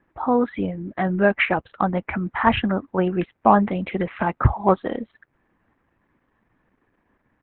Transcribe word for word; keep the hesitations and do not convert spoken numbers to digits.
symposium and workshops on the compassionately responding to the psychosis.